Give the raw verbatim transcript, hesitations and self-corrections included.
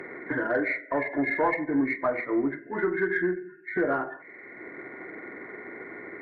reais aos consórcios intermunicipais de saúde, cujo objetivo será